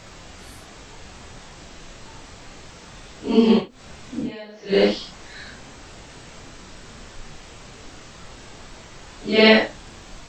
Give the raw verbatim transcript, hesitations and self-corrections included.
Mhm. Ja, natürlich. Ja.